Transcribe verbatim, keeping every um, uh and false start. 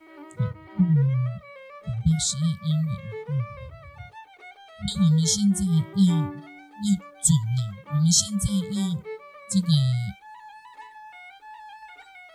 有时要因人，那我们现在要要准啊，我们现在要这个